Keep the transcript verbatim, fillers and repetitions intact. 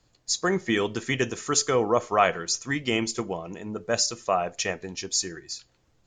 Springfield defeated the Frisco Rough Riders three games to one in the best-of-five championship series.